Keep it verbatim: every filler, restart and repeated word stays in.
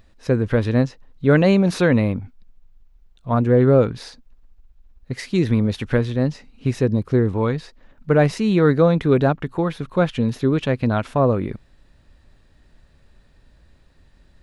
said the President. "Your name and surname?" Andre rose. "Excuse me, Mister President," he said in a clear voice, "but I see you are going to adopt a course of questions through which I cannot follow you."